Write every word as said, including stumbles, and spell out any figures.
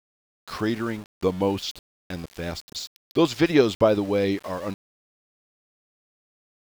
cratering the most and the fastest. Those videos, by the way, are